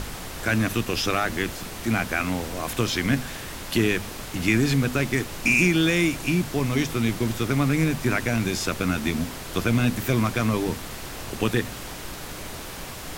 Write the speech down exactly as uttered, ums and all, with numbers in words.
κάνει αυτό το σράγ, τι να κάνω, αυτός είμαι, και γυρίζει μετά και ή λέει ή υπονοεί στον Ιβκόβιτς. Το θέμα δεν είναι τι θα κάνετε εσείς απέναντί μου, το θέμα είναι τι θέλω να κάνω εγώ. Οπότε